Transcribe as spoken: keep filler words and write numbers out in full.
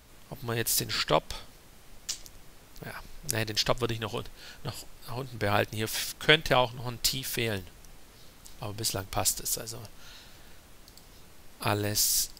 ob man jetzt den Stopp, ja, nein, den Stopp würde ich noch, noch nach unten behalten. Hier könnte auch noch ein Tief fehlen. Aber bislang passt es. Also alles